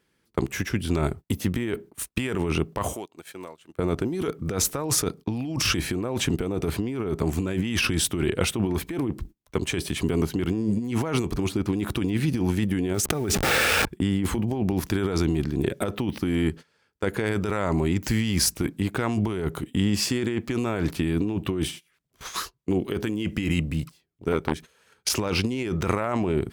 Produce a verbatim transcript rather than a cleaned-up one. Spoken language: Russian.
там чуть-чуть знаю. И тебе в первый же поход на финал чемпионата мира достался лучший финал чемпионатов мира там, в новейшей истории. А что было в первой там, части чемпионата мира, не важно, потому что этого никто не видел, видео не осталось. И футбол был в три раза медленнее. А тут и такая драма, и твист, и камбэк, и серия пенальти. Ну, то есть, ну, это не перебить. Да? То есть, сложнее драмы